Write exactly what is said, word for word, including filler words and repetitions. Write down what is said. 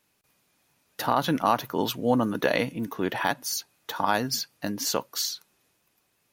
Tartan articles worn on the day include hats, ties, and socks.